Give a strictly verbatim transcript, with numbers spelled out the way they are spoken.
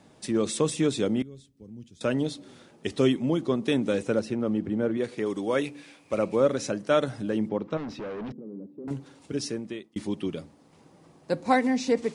sido socios y amigos por muchos años. Estoy muy contenta de estar haciendo mi primer viaje a Uruguay para poder resaltar la importancia de nuestra relación presente y futura. The partnership